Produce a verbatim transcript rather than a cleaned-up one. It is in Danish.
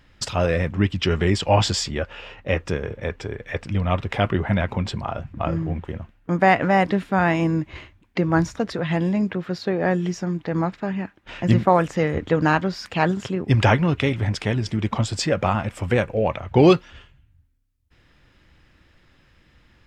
at Ricky Gervais også siger, at, at, at Leonardo DiCaprio, han er kun til meget, meget mm. unge kvinder. Hvad, hvad er det for en demonstrativ handling, du forsøger ligesom dem op for her? Altså jamen, i forhold til Leonardos kærlighedsliv? Jamen, der er ikke noget galt ved hans kærlighedsliv. Det konstaterer bare, at for hvert år, der er gået,